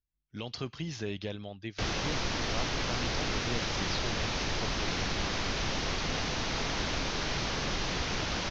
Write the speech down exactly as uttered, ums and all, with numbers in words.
L'entreprise a également développé un programme permettant de réaliser soi-même ses propres films.